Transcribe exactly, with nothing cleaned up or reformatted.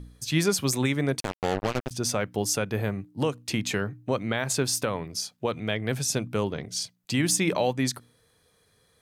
As Jesus was leaving the temple, one of his disciples said to him, "Look, teacher, what massive stones, what magnificent buildings. Do you see all these?"